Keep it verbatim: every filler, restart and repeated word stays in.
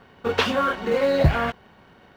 Can't